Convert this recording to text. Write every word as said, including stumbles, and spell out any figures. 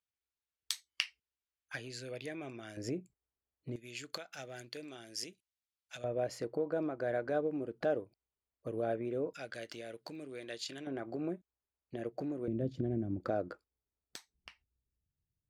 Ah'eizooba ry'amamanzi nibaijuka abantu emanzi ababaase kwoga amagara gaabo omu rutaro orwabiireho ahagati ya rukumi rwenda kinaana na gumwe na rukumi rwenda kinaana na mukaaga.